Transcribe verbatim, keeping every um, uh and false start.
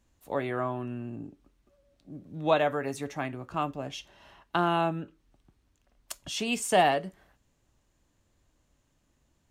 for your own, whatever it is you're trying to accomplish. Um, she said,